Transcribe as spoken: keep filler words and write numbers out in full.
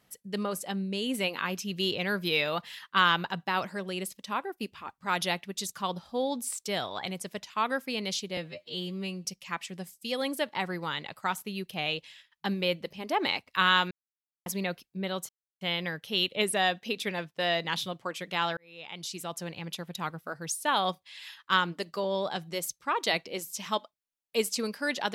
the most amazing I T V interview um, about her latest photography po- project, which is called Hold Still. And it's a photography initiative aiming to capture the feelings of everyone across the U K amid the pandemic. Um, as we know, Middleton or Kate is a patron of the National Portrait Gallery, and she's also an amateur photographer herself. Um, the goal of this project is to help is to encourage other